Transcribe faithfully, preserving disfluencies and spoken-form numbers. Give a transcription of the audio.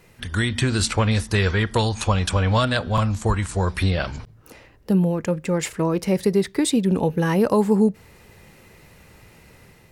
Agreed to this twentieth day of April twenty twenty-one at one forty-four p m De moord op George Floyd heeft de discussie doen oplaaien over hoe